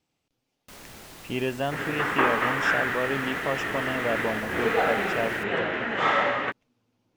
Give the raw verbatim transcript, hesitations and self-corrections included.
پیرزن توی خیابون شلواری لیپاش کنه و با موتور کاریچرخ می‌زنه.